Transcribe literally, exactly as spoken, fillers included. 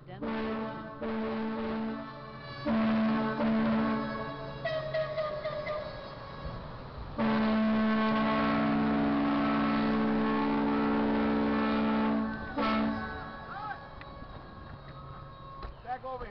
Back over here.